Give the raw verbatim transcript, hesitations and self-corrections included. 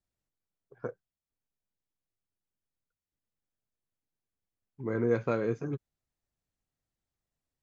Bueno, ya sabes, ese es